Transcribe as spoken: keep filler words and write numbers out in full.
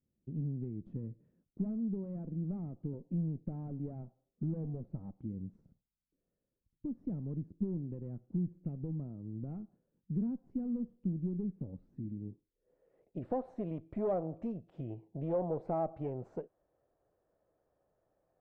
invece, quando è arrivato in Italia l'Homo sapiens? Possiamo rispondere a questa domanda grazie allo studio dei fossili. I fossili più antichi di Homo sapiens